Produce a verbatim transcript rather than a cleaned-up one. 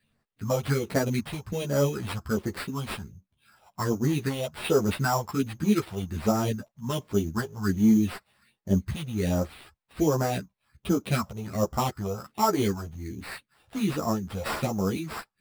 The Mojo Academy two point oh is your perfect solution. Our revamped service now includes beautifully designed monthly written reviews and P D F format to accompany our popular audio reviews. These aren't just summaries.